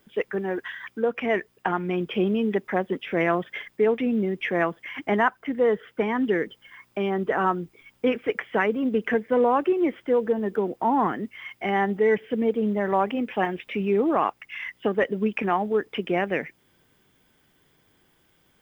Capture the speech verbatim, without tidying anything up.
that are going to look at um, maintaining the present trails, building new trails, and up to the standard. And um, it's exciting because the logging is still going to go on, and they're submitting their logging plans to U R O C so that we can all work together.